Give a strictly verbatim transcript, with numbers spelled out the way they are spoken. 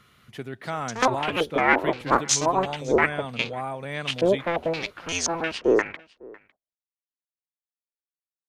to their kind, livestock, creatures that move along the ground, and wild animals.